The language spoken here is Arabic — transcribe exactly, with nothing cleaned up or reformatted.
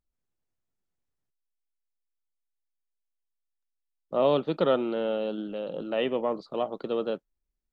هو الفكرة إن اللعيبة بعد صلاح وكده بدأت